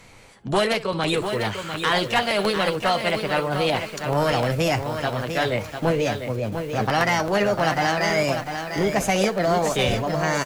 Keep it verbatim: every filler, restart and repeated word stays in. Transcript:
Vuelve con mayúsculas. Alcalde de Wilmar, Gustavo Pérez, ¿qué tal? Buenos días. Hola, buenos días. ¿Cómo estamos, alcalde? Muy bien, muy bien. La palabra vuelvo con la palabra de... Nunca se ha ido, pero vamos, sí. eh, vamos a,